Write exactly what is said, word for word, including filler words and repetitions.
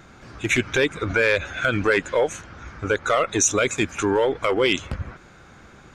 If you take the handbrake off, the car is likely to roll away.